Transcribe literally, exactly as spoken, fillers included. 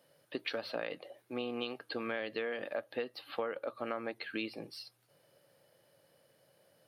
Pitricide, meaning to murder a pit for economic reasons.